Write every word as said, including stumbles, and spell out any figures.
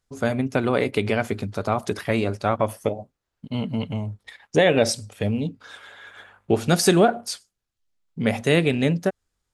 فاهم انت اللي هو ايه كجرافيك، انت تعرف تتخيل، تعرف. م- م- م. زي الرسم، فاهمني. وفي نفس الوقت محتاج ان انت